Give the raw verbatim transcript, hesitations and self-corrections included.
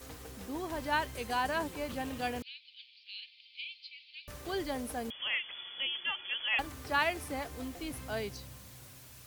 दू हजार ग्यारह के जनगणना कुल जनसंख्या चारि सए उनतीस अछि।